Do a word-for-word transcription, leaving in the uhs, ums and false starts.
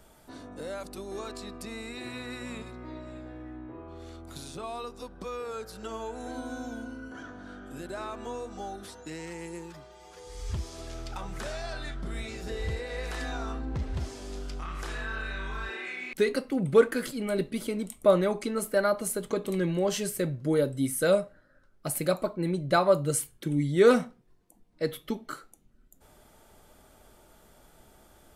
after what you did, 'cause all of the birds know that I'm almost dead. I'm barely breathing. Тъй като бърках и налепих едни панелки на стената, след което не може да се боядиса, а сега пък не ми дава да строя ето тук.